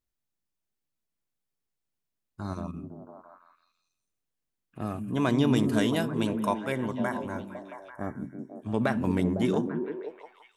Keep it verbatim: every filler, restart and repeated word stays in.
Ờ, ờ, nhưng mà như mình thấy nhá, mình có quen một bạn là à, một bạn của mình đi Úc